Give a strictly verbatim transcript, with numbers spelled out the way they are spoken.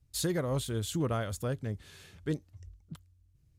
Sikkert også surdej og strikning. Men